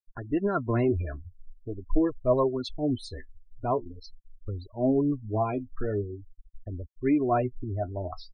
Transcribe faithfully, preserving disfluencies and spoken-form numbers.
I did not blame him, for the poor fellow was homesick, doubtless, for his own wide prairie and the free life he had lost.